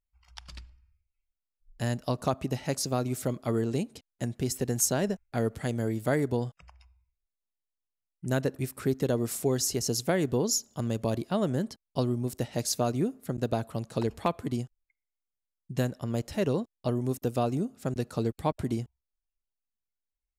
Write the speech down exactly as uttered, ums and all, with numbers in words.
And I'll copy the hex value from our link and paste it inside our primary variable. Now that we've created our four C S S variables on my body element, I'll remove the hex value from the background color property. Then on my title, I'll remove the value from the color property.